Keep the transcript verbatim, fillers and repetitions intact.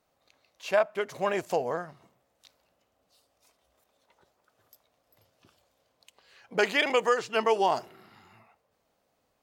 chapter twenty-four, beginning with verse number one.